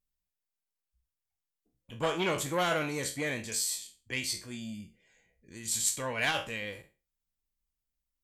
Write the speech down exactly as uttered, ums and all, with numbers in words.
But, you know, to go out on E S P N and just basically just throw it out there,